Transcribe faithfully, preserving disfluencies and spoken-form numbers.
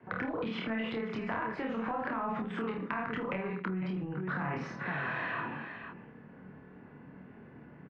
Ich möchte jetzt diese Aktie sofort kaufen zu dem aktuell gültigen Preis.